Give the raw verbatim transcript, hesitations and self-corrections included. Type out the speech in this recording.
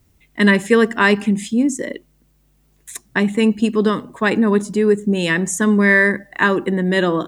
And I feel like I confuse it. I think people don't quite know what to do with me. I'm somewhere out in the middle.